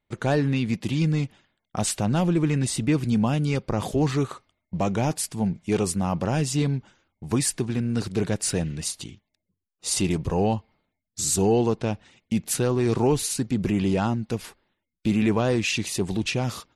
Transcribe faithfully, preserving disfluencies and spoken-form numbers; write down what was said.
Зеркальные витрины останавливали на себе внимание прохожих богатством и разнообразием выставленных драгоценностей. Серебро, золото и целые россыпи бриллиантов, переливающихся в лучах